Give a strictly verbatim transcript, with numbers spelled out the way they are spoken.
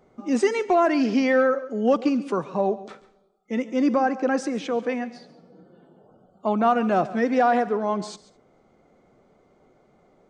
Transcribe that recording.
Is anybody here looking for hope? Any, anybody? Can I see a show of hands? Oh, not enough. Maybe I have the wrong...